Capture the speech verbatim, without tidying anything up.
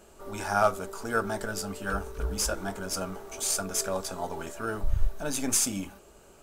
We have a clear mechanism here, the reset mechanism, just send the skeleton all the way through, and as you can see,